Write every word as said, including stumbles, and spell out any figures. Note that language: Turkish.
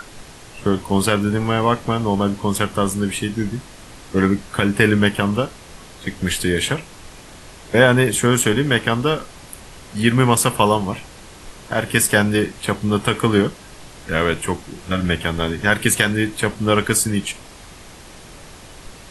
Şöyle konsept dediğime bakma, normal bir konsept tarzında bir şey değil. Böyle bir kaliteli mekanda çıkmıştı Yaşar. Ve yani şöyle söyleyeyim, mekanda yirmi masa falan var. Herkes kendi çapında takılıyor. Evet, çok güzel bir mekanda. Herkes kendi çapında rakısını içiyor.